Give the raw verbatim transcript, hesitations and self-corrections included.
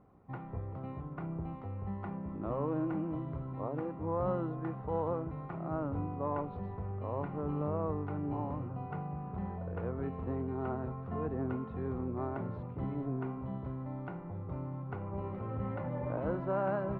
knowing what it was before I lost all her love and more, everything I put into my scheme. As I